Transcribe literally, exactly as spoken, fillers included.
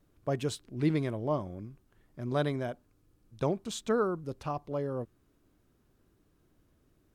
by just leaving it alone and letting that, don't disturb the top layer of